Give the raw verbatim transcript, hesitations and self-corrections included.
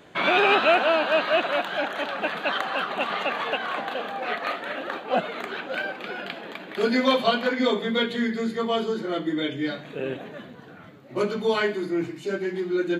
तो जी वो फादर की हॉबी बैठी हुई थी, उसके पास वो शराबी बैठ गया, बदबू आई तो उसने शिक्षा दे दी।